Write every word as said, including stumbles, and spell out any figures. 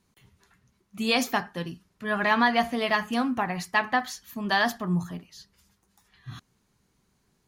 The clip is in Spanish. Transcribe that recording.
The X Factory, programa de aceleración para startups fundadas por mujeres.